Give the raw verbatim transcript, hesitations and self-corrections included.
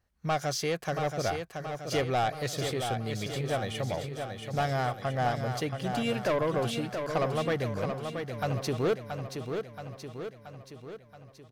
माखासे थाग्राफोरा जेब्ला एसोसिएशननि मिटिं जानाय समाव नाङा फाङा मोनसे गिदिर दावराव दावसि खालामला बायदोंमोन। आं जोबोद आं जोबोद आं जोबोद आं जोबोद आं जोबोद